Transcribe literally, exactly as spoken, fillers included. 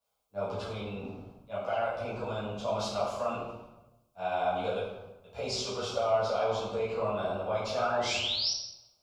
you know, between you know Barrett, Pinkelman, Thomason up front. Um, you got the, the pace superstars, Ives and Baker on the, on the white channels.